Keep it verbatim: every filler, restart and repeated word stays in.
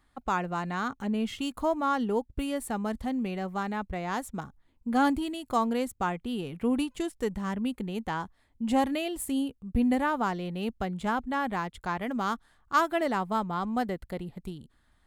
પાડવાના અને શીખોમાં લોકપ્રિય સમર્થન મેળવવાના પ્રયાસમાં ગાંધીની કોંગ્રેસ પાર્ટીએ રૂઢિચુસ્ત ધાર્મિક નેતા જરનૈલ સિંહ ભિંડરાવાલેને પંજાબના રાજકારણમાં આગળ લાવવામાં મદદ કરી હતી.